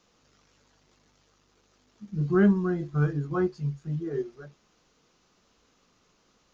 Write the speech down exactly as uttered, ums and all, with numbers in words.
The Grim Reaper is waiting for you.